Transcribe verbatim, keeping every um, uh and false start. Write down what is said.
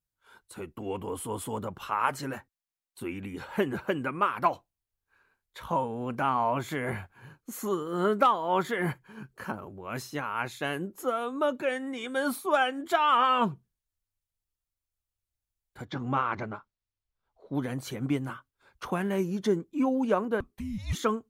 才哆哆嗦嗦地爬起来，嘴里恨恨地骂道：“臭道士，死道士，看我下山怎么跟你们算账！”他正骂着呢，忽然前边呐、啊、传来一阵悠扬的笛声，